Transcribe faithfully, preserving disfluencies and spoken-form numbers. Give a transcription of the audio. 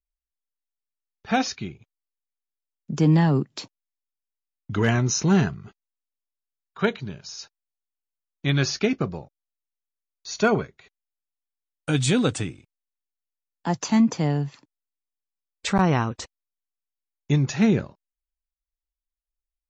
Pesky. Denote. Grand slam. Quickness. Inescapable. Stoic. Agility. Attentive. Tryout. Entail.